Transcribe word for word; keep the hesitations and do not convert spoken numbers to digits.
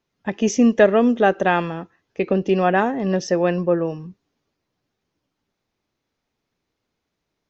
Aquí s'interromp la trama, que continuarà en el següent volum.